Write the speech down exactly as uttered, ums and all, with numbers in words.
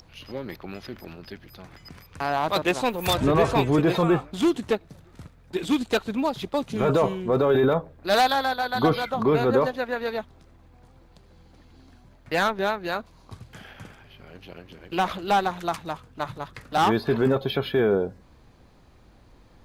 Je vois, mais comment on fait pour monter, putain? Ah, attends, ah, descendre, moi, non, non, descendre, vous descendez. Zou, t'es Zou, t'es à côté de moi, je sais pas où tu... Vador, tu... Vador, il est là. Là, là, là, là, là, là, gauche, Vador, gauche, viens, Vador. Viens, viens, viens, viens. Viens, viens, viens. J'arrive, j'arrive, j'arrive. Là, là, là, là, là, là, là, là. Je vais essayer de venir te chercher. Euh...